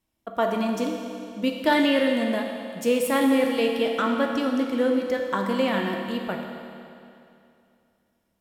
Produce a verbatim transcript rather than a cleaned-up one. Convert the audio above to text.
പതിനഞ്ചിൽ ബിക്കാനീറിൽ നിന്ന് ജയ്സാൽമീറിലേക്ക് അമ്പത്തിയൊന്ന് കിലോമീറ്റർ അകലെയാണ് ഈ പട്ടണം.